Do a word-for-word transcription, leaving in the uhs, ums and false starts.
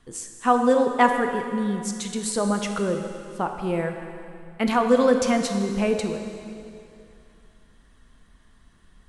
How little effort it needs to do so much good, thought Pierre, and how little attention we pay to it.